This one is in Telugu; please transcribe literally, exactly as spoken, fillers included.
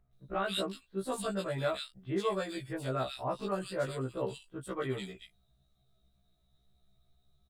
ప్రాంతం సుసంపన్నమైన జీవ వైవిధ్యం గల ఆకురాల్చే అడవులతో చుట్టబడి ఉంది.